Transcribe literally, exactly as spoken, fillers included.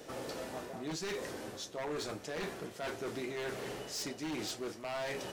music, stories on tape. In fact, there'll be here C Ds with my